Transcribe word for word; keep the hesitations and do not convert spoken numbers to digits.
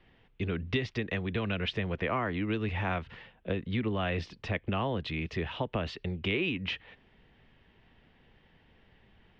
you know, distant and we don't understand what they are. You really have uh, utilized technology to help us engage